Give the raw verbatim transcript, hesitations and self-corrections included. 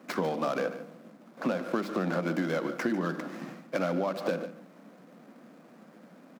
control, not it. And I first learned how to do that with tree work, and I watched that